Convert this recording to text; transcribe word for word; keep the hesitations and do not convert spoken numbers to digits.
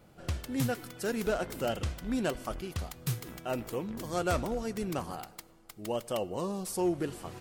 لنقترب أكثر من الحقيقة. أنتم على موعد معه، وتواصوا بالحق.